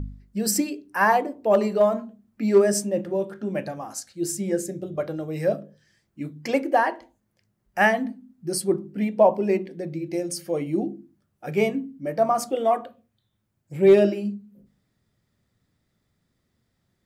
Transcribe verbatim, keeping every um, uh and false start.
You see add Polygon P O S network to MetaMask. You see a simple button over here. You click that and this would pre-populate the details for you. Again, MetaMask will not really